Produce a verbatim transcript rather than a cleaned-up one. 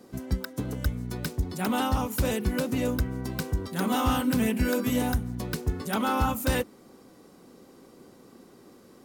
Jama of Fed Rubio, Jama one Medrubia, Jama of Fed.